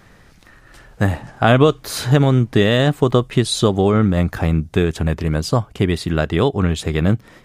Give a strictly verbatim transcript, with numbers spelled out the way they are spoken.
네, 알버트 해몬드의 For the Peace of All Mankind 전해드리면서 케이비에스 일 라디오 오늘 세계는